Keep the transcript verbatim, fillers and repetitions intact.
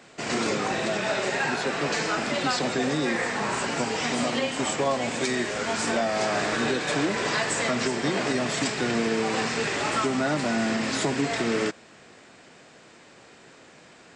de ce club qui Sant'Eni. Et donc normalement ce soir on fait l'ouverture, fin de journée, et ensuite euh, demain ben, sans doute. Euh,